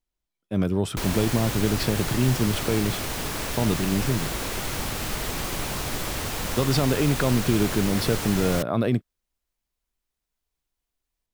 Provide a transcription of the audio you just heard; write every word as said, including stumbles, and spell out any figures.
En met roster compleet maken wil ik zeggen drieëntwintig spelers van de drieëntwintig. Dat is aan de ene kant natuurlijk een ontzettende... Aan de ene